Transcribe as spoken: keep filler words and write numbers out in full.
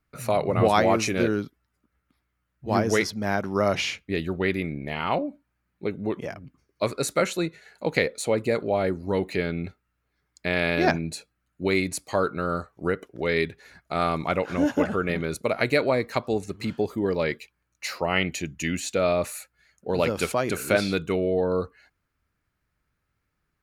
thought when I was why watching there, it. Why is wait, this mad rush? Yeah, you're waiting now? Like, what? Yeah. Especially, okay, so I get why Roken and yeah. Wade's partner, Rip Wade, um, I don't know what her name is, but I get why a couple of the people who are like trying to do stuff or like de- defend the door,